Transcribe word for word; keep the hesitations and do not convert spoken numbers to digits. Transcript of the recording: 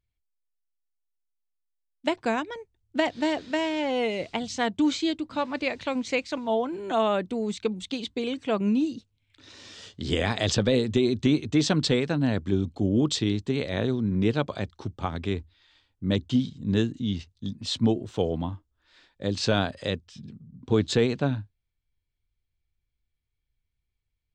Hvad gør man? Hvad, hvad, hvad, altså, du siger, du kommer der klokken seks om morgenen, og du skal måske spille klokken ni. Ja, altså, hvad, det, det, det som teaterne er blevet gode til, det er jo netop at kunne pakke magi ned i små former. Altså, at på et teater